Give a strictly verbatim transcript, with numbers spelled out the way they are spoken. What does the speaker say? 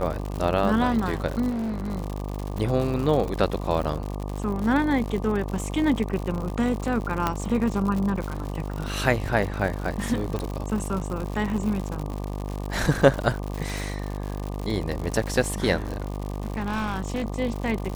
はならないというか、うんうんうん、日本の歌と変わらん。そうならないけどやっぱ好きな曲ってもう歌えちゃうからそれが邪魔になるかな逆に。はいはいはいはいそういうことかそうそうそう歌い始めちゃうのいいねめちゃくちゃ好きやんだよ。だから集中したい時